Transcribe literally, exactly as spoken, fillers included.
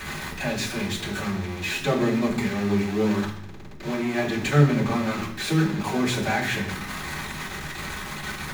Tad's face took on the stubborn look it always wore when he had determined upon a certain course of action.